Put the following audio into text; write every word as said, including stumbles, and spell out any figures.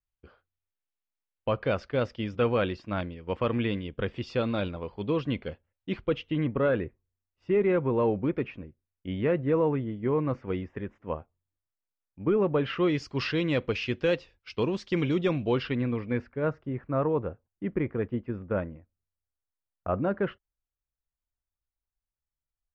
Пока сказки издавались нами в оформлении профессионального художника, их почти не брали. Серия была убыточной, и я делал ее на свои средства. Было большое искушение посчитать, что русским людям больше не нужны сказки их народа, и прекратить издание. Однако